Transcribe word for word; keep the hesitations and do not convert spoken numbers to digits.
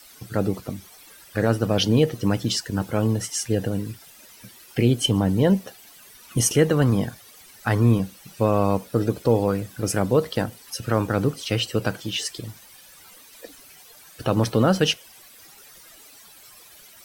по продуктам. Гораздо важнее это тематическая направленность исследований. Третий момент. Исследования, они в продуктовой разработке, в цифровом продукте чаще всего тактические. Потому что у нас очень